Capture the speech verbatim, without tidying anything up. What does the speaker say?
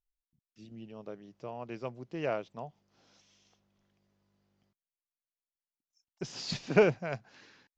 dix millions d'habitants. Les embouteillages, non?